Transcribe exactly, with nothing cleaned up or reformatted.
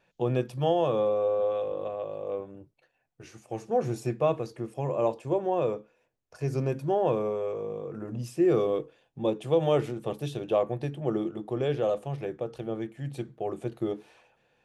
Honnêtement, euh, je, franchement, je sais pas parce que fran- alors tu vois moi, euh, très honnêtement, euh, le lycée, euh, moi, tu vois moi, je, enfin, je t'ai- je t'avais déjà raconté tout. Moi, le, le collège à la fin, je l'avais pas très bien vécu, tu sais, pour le fait que